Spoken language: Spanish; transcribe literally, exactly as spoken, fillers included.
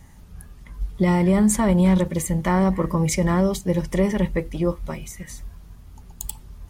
La alianza venía representada por comisionados de los tres respectivos países.